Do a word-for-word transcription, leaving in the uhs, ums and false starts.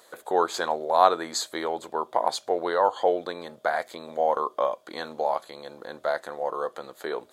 Of course, in a lot of these fields where possible, we are holding and backing water up, in blocking and, and backing water up in the field.